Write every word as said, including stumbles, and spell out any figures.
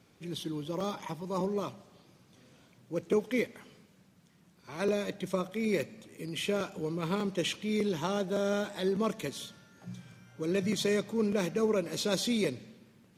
مجلس الوزراء حفظه الله والتوقيع على اتفاقية إنشاء ومهام تشكيل هذا المركز، والذي سيكون له دورا أساسيا